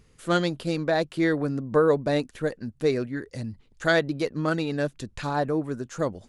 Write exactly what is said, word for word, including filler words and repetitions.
Fleming came back here when the Borough Bank threatened failure and tried to get money enough to tide over the trouble.